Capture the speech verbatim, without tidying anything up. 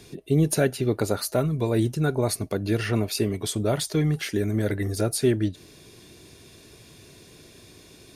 Инициатива Казахстана была единогласно поддержана всеми государствами — членами Организации Объединенных Наций.